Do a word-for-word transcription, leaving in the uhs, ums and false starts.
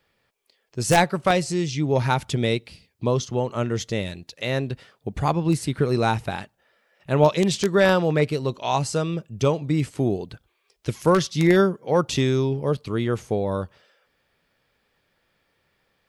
The sacrifices you will have to make, most won't understand and will probably secretly laugh at. And while Instagram will make it look awesome, don't be fooled. The first year or two or three or four